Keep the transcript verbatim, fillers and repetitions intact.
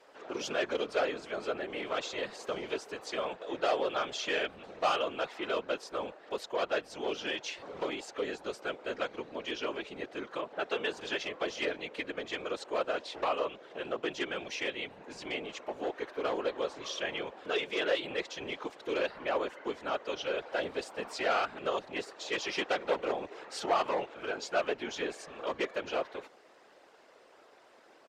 różnego rodzaju związanymi właśnie z tą inwestycją. Udało nam się balon na chwilę obecną poskładać, złożyć. Boisko jest dostępne dla grup młodzieżowych i nie tylko. Natomiast wrzesień, październik, kiedy będziemy rozkładać balon, no będziemy musieli zmienić powłokę, która uległa zniszczeniu. No i wiele innych czynników, które miały wpływ na to, że ta inwestycja no, nie cieszy się tak dobrą sławą, wręcz nawet już jest obiektem żartów.